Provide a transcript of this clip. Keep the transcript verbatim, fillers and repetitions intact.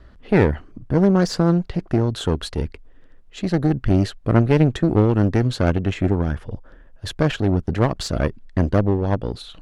Here, Billy, my son, take the old soap stick. She's a good piece, but I'm getting too old and dim-sighted to shoot a rifle, especially with the drop sight and double wobbles.